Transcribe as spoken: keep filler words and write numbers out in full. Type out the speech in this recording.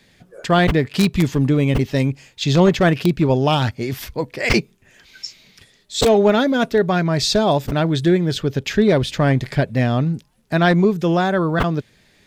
trying to keep you from doing anything. She's only trying to keep you alive, okay? So when I'm out there by myself, and I was doing this with a tree I was trying to cut down, and I moved the ladder around the